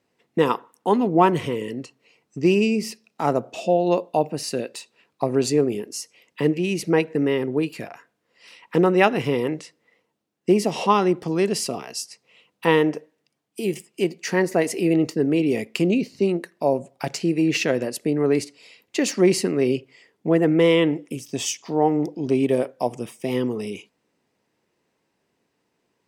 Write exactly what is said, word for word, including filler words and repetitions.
Now, on the one hand, these are the polar opposite of resilience, and these make the man weaker. And on the other hand, these are highly politicized. And if it translates even into the media, can you think of a T V show that's been released just recently where the man is the strong leader of the family?